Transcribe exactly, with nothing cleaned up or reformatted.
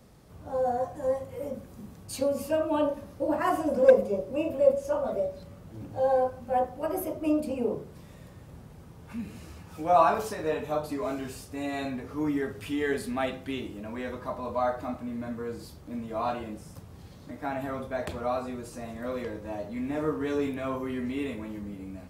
uh, uh, to someone who hasn't lived it. We've lived some of it. Uh, but what does it mean to you? Well, I would say that it helps you understand who your peers might be. You know, we have a couple of our company members in the audience. It kind of heralds back to what Ozzy was saying earlier, that you never really know who you're meeting when you're meeting them.